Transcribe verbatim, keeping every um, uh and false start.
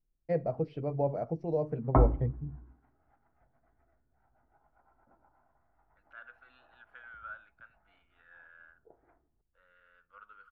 باب، اخش باب واقف، اخش اوضه واقفل الباب واقفل. انت عارف ايه الفيلم بقى اللي كان بي آه، آه، برضه